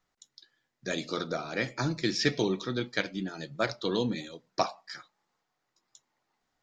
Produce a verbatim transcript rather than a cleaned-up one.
Da ricordare anche il sepolcro del cardinale Bartolomeo Pacca.